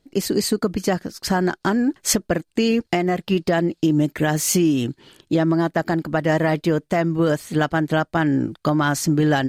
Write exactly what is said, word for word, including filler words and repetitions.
isu-isu kebijaksanaan seperti energi dan imigrasi. Ia mengatakan kepada Radio Tamworth delapan puluh delapan koma sembilan